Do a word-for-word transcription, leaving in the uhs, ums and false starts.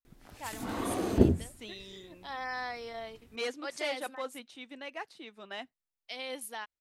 Cara, uma vida. Sim. Ai, ai. Mesmo Ô, que Jess, seja mas... positivo e negativo, né? Exato.